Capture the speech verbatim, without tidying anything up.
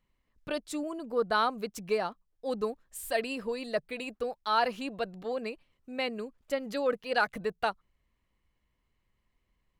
ਪ੍ਰਚੂਨ ਗੋਦਾਮ ਵਿੱਚ ਗਿਆ ਉਦੋਂ ਸੜੀ ਹੋਈ ਲੱਕੜੀ ਤੋਂ ਆ ਰਹੀ ਬਦਬੂ ਨੇ ਮੈਨੂੰ ਝੰਜੋੜ ਕੇ ਰੱਖ ਦਿੱਤਾ।